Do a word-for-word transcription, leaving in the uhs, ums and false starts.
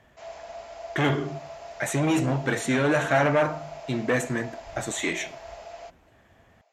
Club. Asimismo, presidió la Harvard Investment Association.